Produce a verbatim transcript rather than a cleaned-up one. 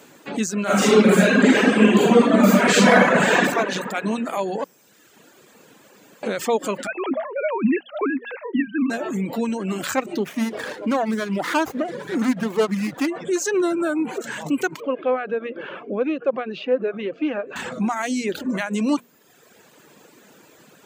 يلزمنا خارج القانون أو فوق القانون، يلزمنا نكونوا ننخرطوا في نوع من المحاسبة ريدوفابيليتي، يلزمنا نطبقوا القواعد هذه. وهذه طبعا الشهادة هذه فيها معايير يعني